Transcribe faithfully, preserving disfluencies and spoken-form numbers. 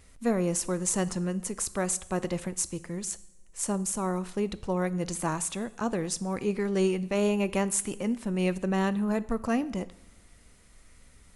Various were the sentiments expressed by the different speakers, some sorrowfully deploring the disaster, others more eagerly inveighing against the infamy of the man who had proclaimed it.